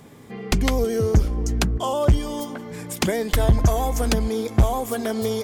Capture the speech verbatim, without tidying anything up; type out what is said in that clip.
Do you, oh you, spend time over to me, over to me,